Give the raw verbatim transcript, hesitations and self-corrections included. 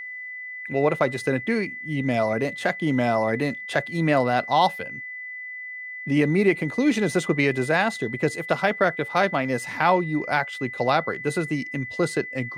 well, what if I just didn't do email, or I didn't check email, or I didn't check email that often? The immediate conclusion is this would be a disaster, because if the hyperactive hive mind is how you actually collaborate, this is the implicit agreement